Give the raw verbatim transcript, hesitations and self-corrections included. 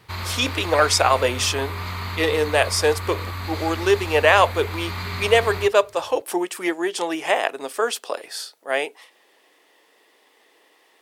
keeping our salvation in, in that sense, but we're living it out, but we, we never give up the hope for which we originally had in the first place, right?